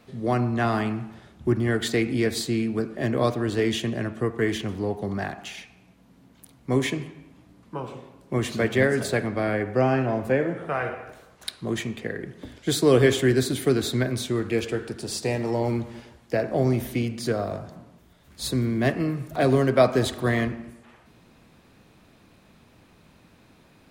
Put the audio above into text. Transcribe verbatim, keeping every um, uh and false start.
one nine with New York State E F C with and authorization and appropriation of local match. Motion? Motion. Motion by Jared, second by Brian. All in favor? Aye. Motion carried. Just a little history. This is for the Cement and Sewer District. It's a standalone that only feeds uh, Cementon. I learned about this grant